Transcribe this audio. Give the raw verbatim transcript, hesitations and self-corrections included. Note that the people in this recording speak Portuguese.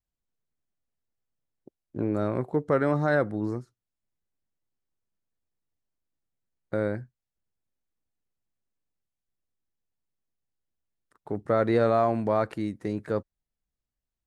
Não, eu compraria uma Hayabusa. É, compraria lá um bar que tem campo.